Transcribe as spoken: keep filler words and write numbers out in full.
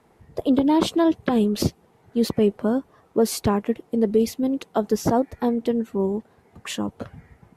The "International Times" newspaper was started in the basement of the Southampton Row bookshop.